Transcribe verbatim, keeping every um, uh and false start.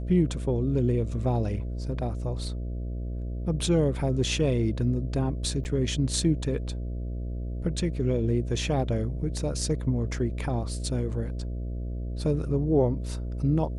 "Beautiful lily of the valley," said Athos. "Observe how the shade and the damp situation suit it, particularly the shadow which that sycamore tree casts over it, so that the warmth and not